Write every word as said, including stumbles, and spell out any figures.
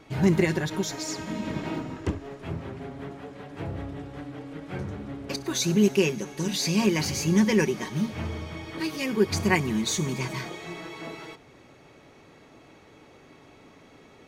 entre otras cosas. ¿Es posible que el doctor sea el asesino del origami? Hay algo extraño en su mirada.